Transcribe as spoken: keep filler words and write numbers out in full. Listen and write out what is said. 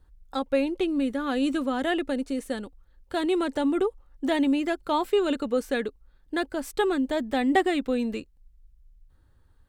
ఆ పెయింటింగ్ మీద ఐదు వారాలు పని చేసాను, కానీ మా తమ్ముడు దాని మీద కాఫీ ఒలకబోసాడు. నా కష్టమంతా దండగ అయిపోయింది.